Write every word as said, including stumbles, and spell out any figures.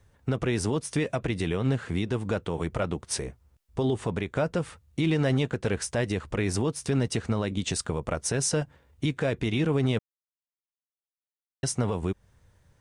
на производстве определенных видов готовой продукции, полуфабрикатов или на некоторых стадиях производственно-технологического процесса и кооперирование местного выпуска.